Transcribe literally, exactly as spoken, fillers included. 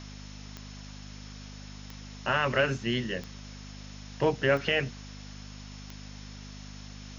Ah, Brasília. Pô, pior que é